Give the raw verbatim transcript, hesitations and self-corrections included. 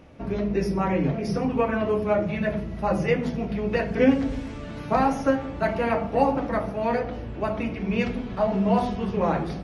Canto desse Maranhão. A missão do governador Flávio Dino é fazermos com que o Detran faça daquela porta para fora o atendimento aos nossos usuários.